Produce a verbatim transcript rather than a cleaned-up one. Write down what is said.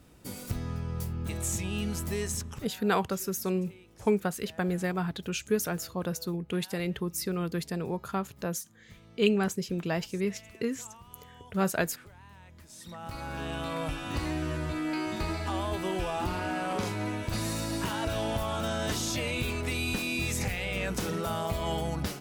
Ich finde auch, das ist so ein Punkt, was ich bei mir selber hatte. Du spürst als Frau, dass du durch deine Intuition oder durch deine Urkraft, dass irgendwas nicht im Gleichgewicht ist. Du hast als